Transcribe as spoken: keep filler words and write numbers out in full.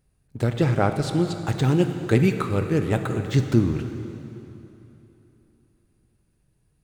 درجہ حرارتس منز اچانک کمی کھٲر مےٚ ریکہٕ اڈِجہِ تٲر۔